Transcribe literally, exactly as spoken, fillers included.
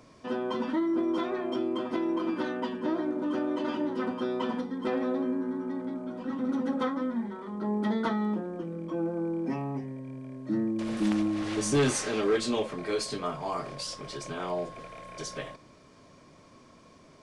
This is an original from Ghost in My Arms, which is now disbanded.